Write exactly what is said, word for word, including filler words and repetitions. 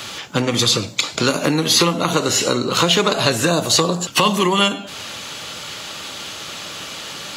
النبي صلى الله عليه وسلم. لا، النبي صلى الله عليه وسلم أخذ الخشبة هزها فصارت. فانظر هنا